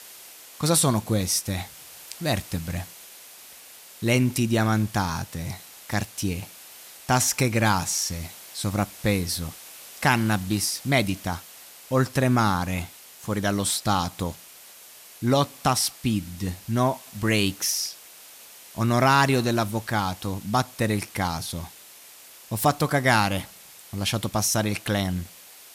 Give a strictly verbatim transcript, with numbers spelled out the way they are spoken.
Cosa sono queste? Vertebre. Lenti diamantate, Cartier, tasche grasse, sovrappeso, cannabis, medita, oltremare, fuori dallo stato, lotta speed, no breaks, onorario dell'avvocato, battere il caso. Ho fatto cagare, ho lasciato passare il clan.